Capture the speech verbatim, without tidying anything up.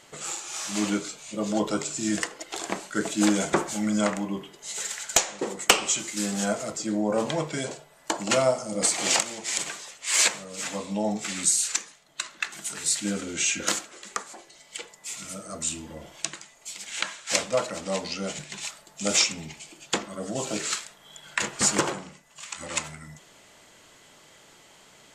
будет работать и какие у меня будут впечатления от его работы, я расскажу в одном из следующих обзоров. Тогда, когда уже начну работать с этим гравером.